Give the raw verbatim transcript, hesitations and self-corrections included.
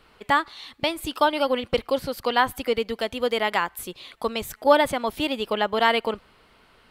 ben si coniuga con il percorso scolastico ed educativo dei ragazzi. Come scuola siamo fieri di collaborare con